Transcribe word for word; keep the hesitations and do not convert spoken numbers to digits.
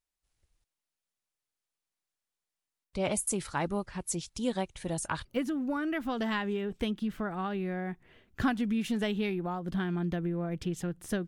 Der S C Freiburg hat sich direkt für das acht. It's wonderful to have you. Thank you for all your contributions. I hear you all the time on W O R T, so it's so